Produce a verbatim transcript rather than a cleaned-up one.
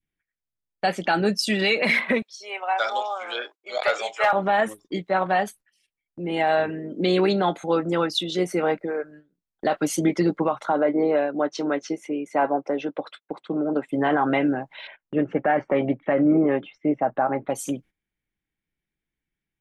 Ça, c'est un autre sujet qui est C'est un autre vraiment euh, sujet. Tu as hyper, raison, tu as hyper raison. vaste, hyper vaste. Mais, euh, mais oui, non, pour revenir au sujet, c'est vrai que euh, la possibilité de pouvoir travailler euh, moitié-moitié, c'est, c'est avantageux pour tout, pour tout le monde au final, hein, même, euh, je ne sais pas, si tu as une vie de famille, euh, tu sais, ça permet de faciliter